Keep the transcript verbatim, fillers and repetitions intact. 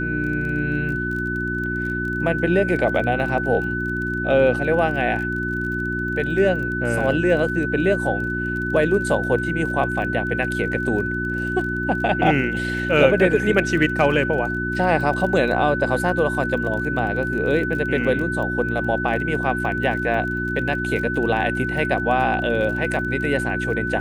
อืมมันเป็นเรื่องเกี่ยวกับอันนั้นนะครับผมเออเขาเรียกว่าไงอ่ะเป็นเรื่องซ้อนเรื่องก็คือเป็นเรื่องของวัยรุ่นสองคนที่มีความฝันอยากเป็นนักเขียนการ์ตูนแล้วประเด็นนี่มันชีวิตเขาเลยป่ะวะใช่ครับเขาเหมือนเอาแต่เขาสร้างตัวละครจำลองขึ้นมาก็คือเอ้ยมันจะเป็นวัยรุ่นสองคนม.ปลายที่มีความฝันอยากจะเป็นนักเขียนการ์ตูนลายอาทิตย์ให้กับว่าเออให้กับนิตยสารโชเนนจัม